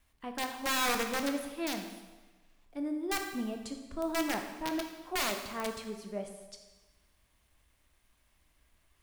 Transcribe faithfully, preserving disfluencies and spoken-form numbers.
I got hold of one of his hands, and then lifting it to pull him up, found a cord tied to his wrist.